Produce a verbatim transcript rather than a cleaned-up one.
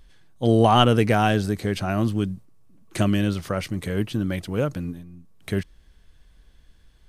a lot of the guys that coach Highlands would come in as a freshman coach and then make their way up and, and coach